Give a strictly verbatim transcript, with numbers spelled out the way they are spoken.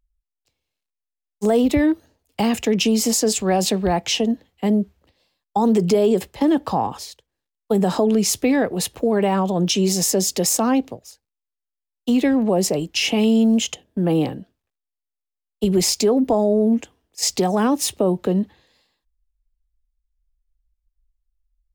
Later, after Jesus' resurrection and on the day of Pentecost, when the Holy Spirit was poured out on Jesus' disciples, Peter was a changed man. He was still bold, still outspoken,